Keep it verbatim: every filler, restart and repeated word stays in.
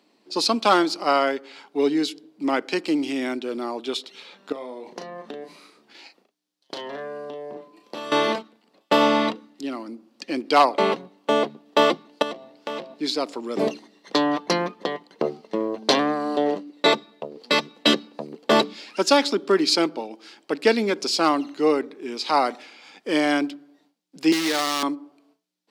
So sometimes I will use my picking hand and I'll just go, you know, in, in doubt. Use that for rhythm. It's actually pretty simple, but getting it to sound good is hard. And the um,